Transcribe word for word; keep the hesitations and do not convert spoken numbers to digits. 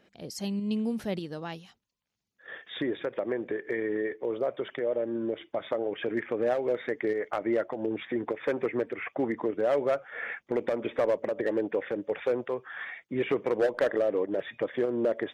eh, sen ningún ferido, vaya. Sí, exactamente. Eh, os datos que ahora nos pasan ao servizo de augas é que había como uns cincocentos metros cúbicos de auga, por lo tanto estaba prácticamente ao cen por cento, e iso provoca, claro, na situación na que